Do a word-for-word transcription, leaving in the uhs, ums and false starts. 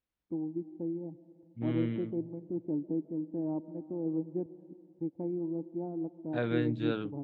To भी सही है। और हम्म। एंटरटेनमेंट तो चलता ही चलता है। आपने तो एवेंजर देखा ही होगा, क्या लगता है आपको एवेंजर एवेंजर के बारे